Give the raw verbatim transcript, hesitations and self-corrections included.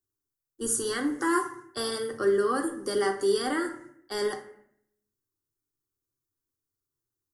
y sienta el olor de la tierra, el